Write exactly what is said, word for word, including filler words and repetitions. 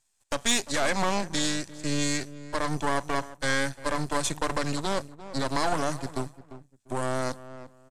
Tapi ya emang di si orang tua pelak eh orang tua si korban juga nggak mau lah gitu buat